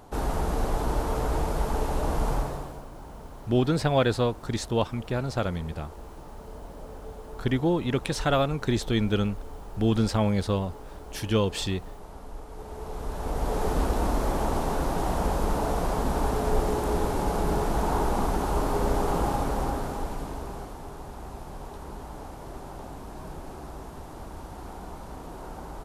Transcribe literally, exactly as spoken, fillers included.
모든 생활에서 그리스도와 함께하는 사람입니다. 그리고 이렇게 살아가는 그리스도인들은 모든 상황에서 주저없이